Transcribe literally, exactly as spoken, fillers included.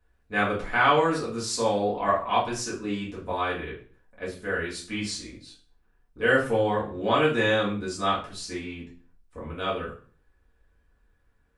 Now, the powers of the soul are oppositely divided as various species. Therefore, one of them does not proceed from another.